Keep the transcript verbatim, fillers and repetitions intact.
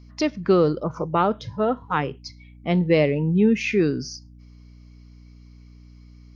active girl of about her height and wearing new shoes.